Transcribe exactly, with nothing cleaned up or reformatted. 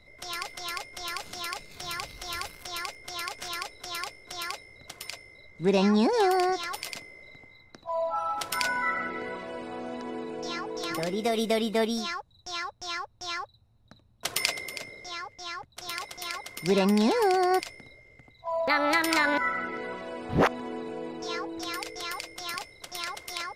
Brand new. Dori dori dori dori. Brand new. Nom nom nom.